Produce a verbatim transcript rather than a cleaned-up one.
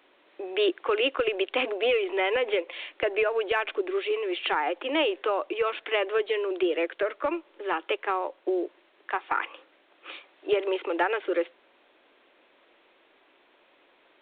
bi, koliko li bi tek bio iznenađen kad bi ovu đačku družinu iz Čajetine, i to još predvođenu direktorkom, zatekao u kafani. Jer mi smo danas u